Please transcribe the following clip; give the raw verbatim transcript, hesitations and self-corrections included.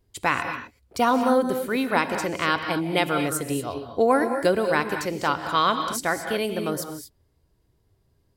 Back. Download the free Rakuten app and never miss a deal. Or go to Rakuten dot com to start getting the most